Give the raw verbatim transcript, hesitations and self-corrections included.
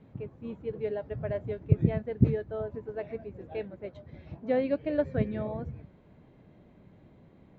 que sí sirvió la preparación, que sí han servido todos esos sacrificios que hemos hecho. Yo digo que los sueños